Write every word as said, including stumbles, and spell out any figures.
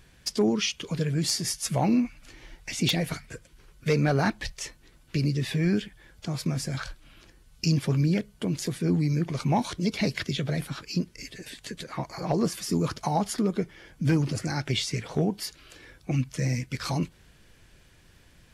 Wissensdurst oder Wissenszwang. Es ist einfach, wenn man lebt, bin ich dafür, dass man sich informiert und so viel wie möglich macht. Nicht hektisch, aber einfach in, alles versucht anzuschauen, weil das Leben ist sehr kurz und äh, bekannt